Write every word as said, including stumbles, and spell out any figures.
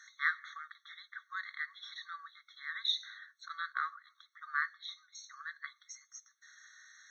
Erbfolge Krieg wurde er nicht nur militärisch, sondern auch in diplomatischen Missionen eingesetzt.